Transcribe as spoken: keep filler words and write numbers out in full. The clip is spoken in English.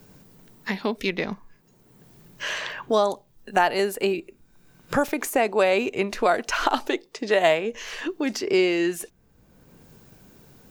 I hope you do. Well, that is a perfect segue into our topic today, which is